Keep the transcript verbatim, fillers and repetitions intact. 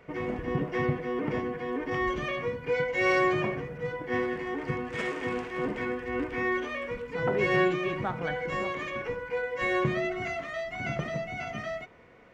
Sampai di par la